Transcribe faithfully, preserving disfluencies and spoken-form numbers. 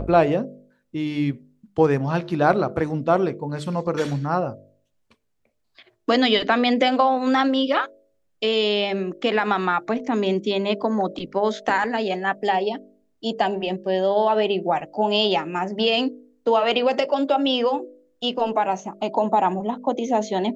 playa y podemos alquilarla, preguntarle, con eso no perdemos nada. Bueno, yo también tengo una amiga em, que la mamá pues también tiene como tipo hostal allá en la playa y también puedo averiguar con ella. Más bien, tú averíguate con tu amigo y compara- eh, comparamos las cotizaciones